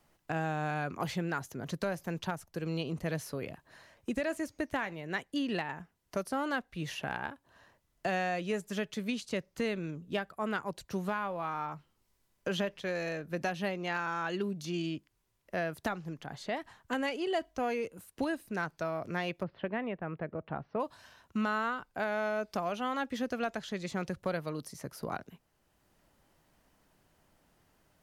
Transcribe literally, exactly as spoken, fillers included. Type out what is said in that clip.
osiemnastym. Znaczy to jest ten czas, który mnie interesuje. I teraz jest pytanie, na ile to, co ona pisze, jest rzeczywiście tym, jak ona odczuwała rzeczy, wydarzenia, ludzi w tamtym czasie, a na ile to wpływ na to, na jej postrzeganie tamtego czasu ma to, że ona pisze to w latach sześćdziesiątych po rewolucji seksualnej.